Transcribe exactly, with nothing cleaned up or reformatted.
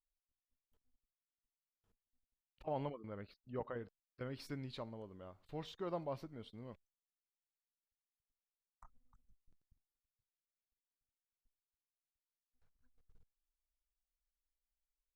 Tam anlamadım demek. Yok, hayır. Demek istediğini hiç anlamadım ya. Foursquare'dan bahsetmiyorsun değil mi?